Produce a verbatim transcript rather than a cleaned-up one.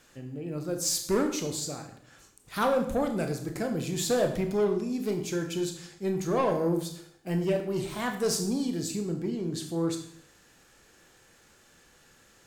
And, you know, that spiritual side. How important that has become. As you said, people are leaving churches in droves, and yet we have this need as human beings for